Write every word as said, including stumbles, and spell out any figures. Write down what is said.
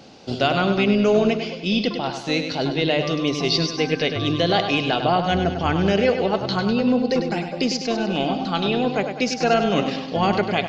උදානම් වෙන්න ඕනේ. ඊට පස්සේ කල් වේලා ඇතු මේ සෙෂන්ස් දෙකට ඉඳලා ඒ ලබා ගන්න පන්නරය ඔයා තනියම පුතේ ප්‍රැක්ටිස් කරනවා. තනියම ප්‍රැක්ටිස් කරන්න ඕනේ. ඔයාට